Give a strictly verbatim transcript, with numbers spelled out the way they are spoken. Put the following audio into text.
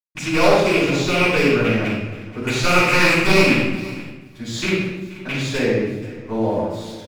He also is the son of Abraham, but the son of man came to seek and save the lost.